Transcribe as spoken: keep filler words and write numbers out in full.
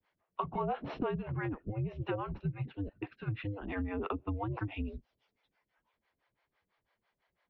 While that side of the ramp wings down to the basement excavation area of the one you're hanging.